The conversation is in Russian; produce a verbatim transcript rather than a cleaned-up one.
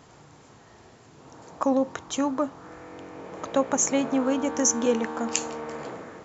клуб tube кто последний выйдет из гелика